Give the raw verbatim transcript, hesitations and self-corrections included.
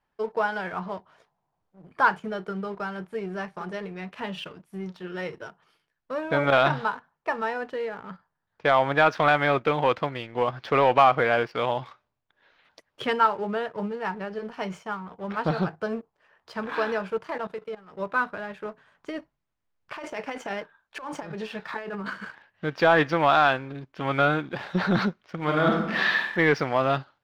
都关了，然后大厅的灯都关了，自己在房间里面看手机之类的。我就说真的干嘛干嘛要这样啊？对啊，我们家从来没有灯火通明过，除了我爸回来的时候。天哪，我们我们两家真太像了。我妈说把灯全部关掉，说太浪费电了。我爸回来说这开起来开起来装起来不就是开的吗？那家里这么暗，怎么能怎么能那个什么呢？